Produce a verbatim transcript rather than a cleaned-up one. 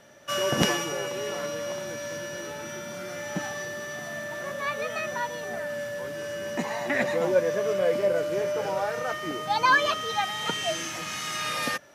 Yo, yo, en esa primera guerra, ¿sí es como va de rápido? Yo le voy a tirar una piedra.